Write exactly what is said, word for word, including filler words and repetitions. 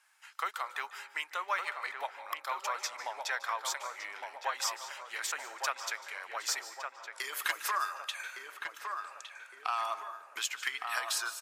佢強調，面對威脅，美國唔能夠再指望只係靠聲譽嚟威懾，而係需要真正嘅威懾。If confirmed, if confirmed, um, Mister Pete Hegseth